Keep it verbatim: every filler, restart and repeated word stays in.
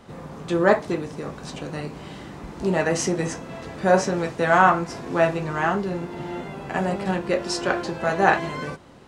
directly with the orchestra. They, you know, they see this person with their arms waving around, and and they kind of get distracted by that. You know,